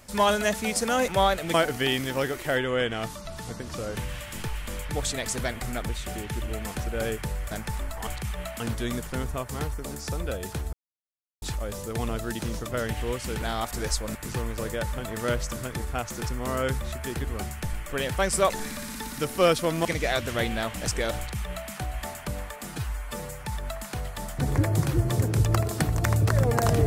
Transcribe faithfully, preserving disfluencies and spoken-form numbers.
Mine and nephew tonight. Mine and might have been if I got carried away enough. I think so. What's your next event coming up? This should be a good warm up today. Then I'm doing the Plymouth Half Marathon this Sunday. It's the one I've really been preparing for. So now after this one, as long as I get plenty of rest and plenty of pasta tomorrow, it should be a good one. Brilliant. Thanks a lot. The first one. I'm gonna get out of the rain now. Let's go.